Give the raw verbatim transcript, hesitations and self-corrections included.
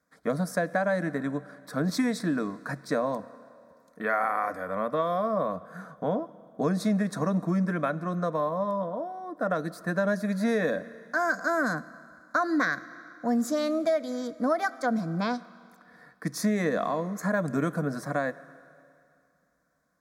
여섯 살 딸아이를 데리고 전시회실로 갔죠. 야, 대단하다. 어? 원시인들이 저런 고인들을 만들었나 봐. 어, 딸아, 그치? 대단하지, 그치? 응, 응. 엄마, 원시인들이 노력 좀 했네. 그치? 어우, 사람은 노력하면서 살아야